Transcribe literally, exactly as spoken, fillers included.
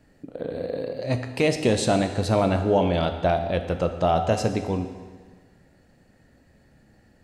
ehkä keskiössä on ehkä sellainen huomio, että, että tota, tässä niin kun